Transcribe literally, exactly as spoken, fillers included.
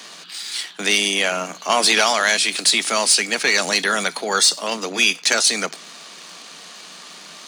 The uh, Aussie dollar, as you can see, fell significantly during the course of the week, testing the